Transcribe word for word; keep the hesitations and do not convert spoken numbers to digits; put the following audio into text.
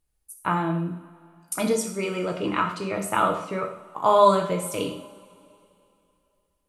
Um, and just really looking after yourself through all of this state.